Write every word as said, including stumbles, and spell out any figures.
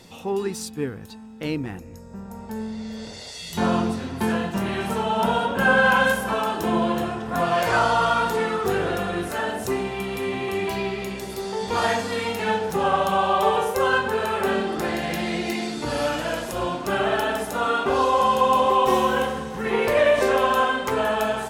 Holy Spirit. Amen.